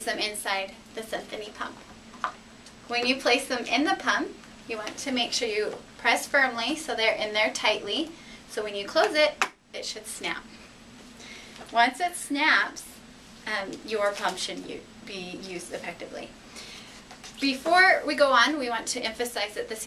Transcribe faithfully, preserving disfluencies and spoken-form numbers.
them inside the Symphony pump. When you place them in the pump, you want to make sure you press firmly so they're in there tightly. So when you close it, it should snap. Once it snaps, um, your pump should be used effectively. Before we go on, we want to emphasize that this